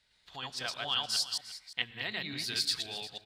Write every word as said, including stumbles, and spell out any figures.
points at once, and then use this tool